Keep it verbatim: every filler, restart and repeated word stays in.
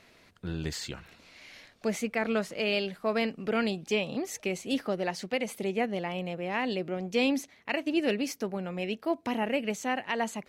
lesión. Pues sí, Carlos, el joven Bronny James, que es hijo de la superestrella de la N B A, LeBron James, ha recibido el visto bueno médico para regresar a las actividades